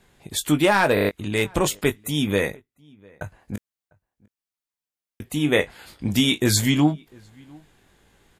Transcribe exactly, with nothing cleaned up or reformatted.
studiare le prospettive di sviluppo